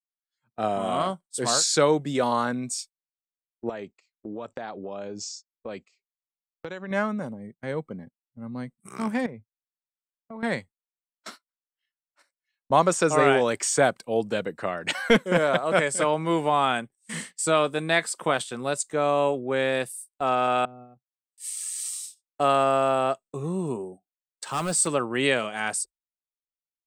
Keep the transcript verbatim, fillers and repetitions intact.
Uh, uh they're so beyond like what that was. Like, but every now and then I, I open it and I'm like, oh hey, oh hey. Mama says All they right. will accept old debit card. Yeah. Okay, so we'll move on. So the next question, let's go with uh uh ooh. Thomas Solario asks,